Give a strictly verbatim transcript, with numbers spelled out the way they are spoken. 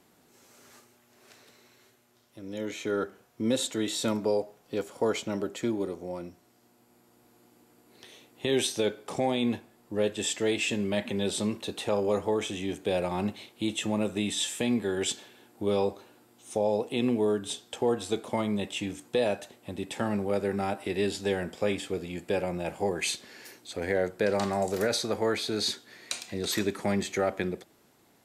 And there's your mystery symbol if horse number two would have won. Here's the coin registration mechanism to tell what horses you've bet on. Each one of these fingers will fall inwards towards the coin that you've bet and determine whether or not it is there in place, whether you've bet on that horse. So here I've bet on all the rest of the horses, and you'll see the coins drop into place.